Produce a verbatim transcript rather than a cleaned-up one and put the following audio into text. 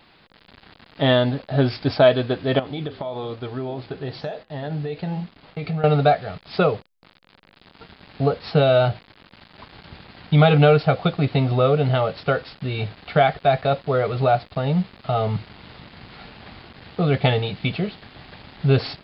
and has decided that they don't need to follow the rules that they set, and they can they can run in the background. So let's. Uh, you might have noticed how quickly things load and how it starts the track back up where it was last playing. Um, those are kind of neat features. This